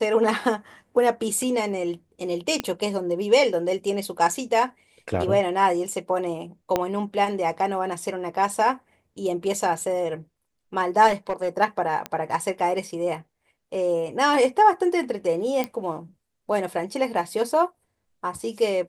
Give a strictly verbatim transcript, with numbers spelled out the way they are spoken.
hacer una, una piscina en el, en el techo, que es donde vive él, donde él tiene su casita. Y Claro. bueno, nada, y él se pone como en un plan de acá no van a hacer una casa y empieza a hacer maldades por detrás para, para hacer caer esa idea. Eh, no, está bastante entretenida, es como, bueno, Franchella es gracioso, así que